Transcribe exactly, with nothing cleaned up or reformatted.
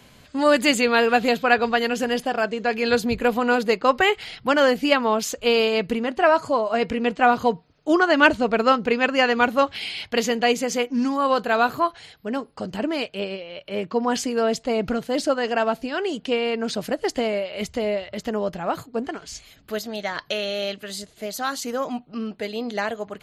Muchísimas gracias por acompañarnos en este ratito aquí en los micrófonos de COPE. Bueno, decíamos, eh, primer trabajo, eh, primer trabajo... uno de marzo, perdón, primer día de marzo, presentáis ese nuevo trabajo. Bueno, contarme eh, eh, cómo ha sido este proceso de grabación y qué nos ofrece este, este, este nuevo trabajo. Cuéntanos. Pues mira, eh, el proceso ha sido un, un pelín largo porque